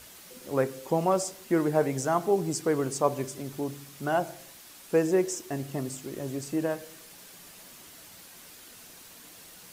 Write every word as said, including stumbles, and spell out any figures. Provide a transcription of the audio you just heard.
like commas. Here we have example. His favorite subjects include math, physics, and chemistry. As you see that.